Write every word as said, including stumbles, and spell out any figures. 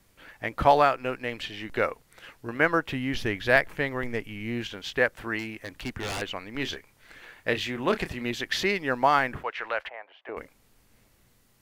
and call out note names as you go. Remember to use the exact fingering that you used in step three and keep your eyes on the music. As you look at the music, see in your mind what your left hand is doing.